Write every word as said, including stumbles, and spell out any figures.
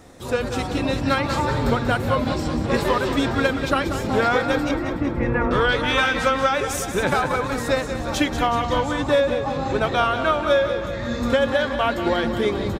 Some chicken is nice, but not for me. It's for the people them choice. Yeah. When them eat the chicken, them reggae and some rice. That's when we say Chicago we did. We not gone nowhere. Tell them bad boy thing.